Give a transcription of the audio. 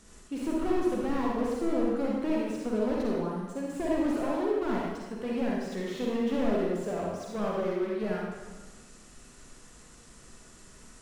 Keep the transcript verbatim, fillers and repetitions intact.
He supposed the bag was full of good things for the little ones, and said it was only right that the youngsters should enjoy themselves while they were young.